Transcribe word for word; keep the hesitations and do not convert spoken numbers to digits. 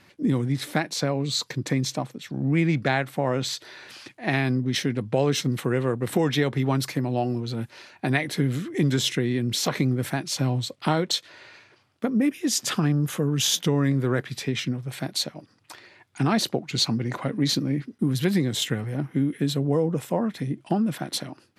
you know, these fat cells contain stuff that's really bad for us and we should abolish them forever. Before G L P ones came along, there was a, an active industry in sucking the fat cells out. But maybe it's time for restoring the reputation of the fat cell. And I spoke to somebody quite recently who was visiting Australia who is a world authority on the fat cell.